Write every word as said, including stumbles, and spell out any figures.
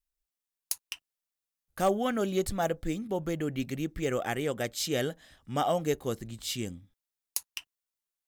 Kawuono liet mar piny bobedo digri piero ariyo gachiel maonge koth gi chieng'.